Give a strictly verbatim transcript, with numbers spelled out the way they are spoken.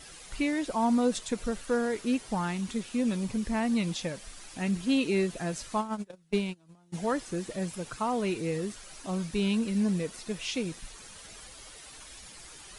appears almost to prefer equine to human companionship, and he is as fond of being among horses as the collie is of being in the midst of sheep.